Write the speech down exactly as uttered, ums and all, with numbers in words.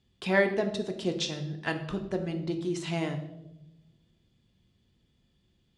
carried them to the kitchen, and put them in Dickie's hand.